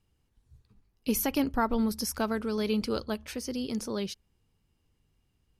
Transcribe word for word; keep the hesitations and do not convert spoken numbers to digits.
A second problem was discovered relating to electricity insulation.